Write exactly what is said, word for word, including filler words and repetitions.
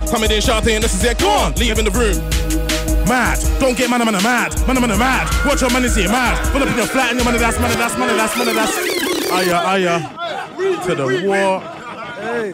Coming in shouting, this is it, go on, leaving the room. Mad, don't get man, man, mad, man, man, mad. Watch your money, say mad. Pull up in your flat and your money, that's money, that's money, that's money, that's. Aya, aya, to the war. Hey.